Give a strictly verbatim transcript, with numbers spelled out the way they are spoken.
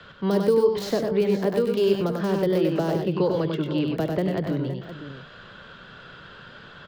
ꯃꯗꯨ ꯁꯛꯔꯤꯟ ꯑꯗꯨꯒꯤ ꯃꯈꯥꯗ ꯂꯩꯕ ꯍꯤꯒꯣꯛ ꯃꯆꯨꯒꯤ ꯕꯇꯟ ꯑꯗꯨꯅꯤ꯫